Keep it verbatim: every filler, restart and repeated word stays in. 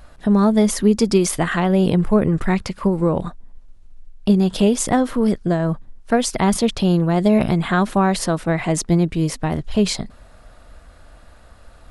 From all this we deduce the highly important practical rule. In a case of Whitlow, first ascertain whether and how far sulfur has been abused by the patient.